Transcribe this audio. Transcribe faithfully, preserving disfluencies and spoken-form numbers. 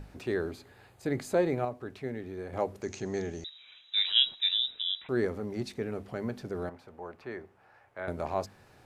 volunteers. It's an exciting opportunity to help the community. Three of them each get an appointment to the REMSA board too, and the hospital.